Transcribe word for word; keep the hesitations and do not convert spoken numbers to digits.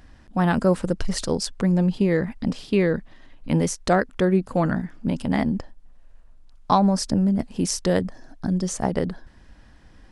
Why not go for the pistols, bring them here and here, in this dark, dirty corner, make an end? Almost a minute he stood, undecided.